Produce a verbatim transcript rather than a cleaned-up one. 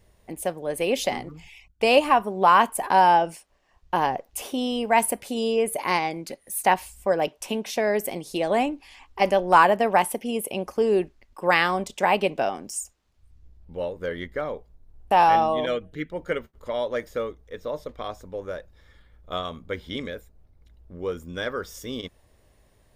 and civilization, mm-hmm. they have lots of uh, tea recipes and stuff for like tinctures and healing. And a lot of the recipes include ground dragon bones. Well, there you go. So, and, you know, people could have called, like, so it's also possible that um, Behemoth was never seen